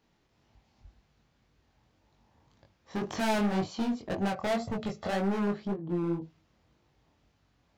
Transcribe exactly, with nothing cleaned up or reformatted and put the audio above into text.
социальная сеть одноклассники стромилов евгений